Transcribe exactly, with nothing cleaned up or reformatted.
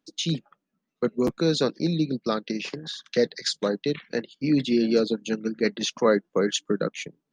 is cheap, but workers on illegal plantations get exploited and huge areas of jungle get destroyed for its production.